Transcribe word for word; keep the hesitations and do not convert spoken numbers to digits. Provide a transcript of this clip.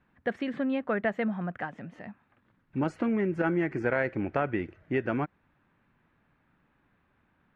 तफसील सुनिए कोयटा से मोहम्मद कासिम से। मस्तंग में इंतजामिया के जराये के मुताबिक ये धमाका